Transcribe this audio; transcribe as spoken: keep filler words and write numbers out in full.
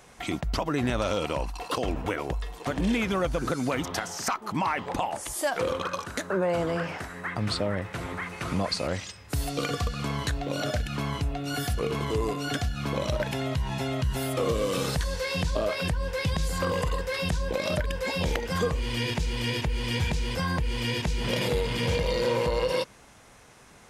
you've probably never heard of, called Will. But neither of them can wait to suck my pop. So... really? I'm sorry. I'm not sorry.